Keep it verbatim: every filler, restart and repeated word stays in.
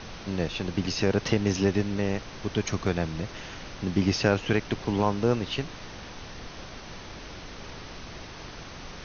Ne? Şimdi bilgisayarı temizledin mi? Bu da çok önemli. Şimdi bilgisayar sürekli kullandığın için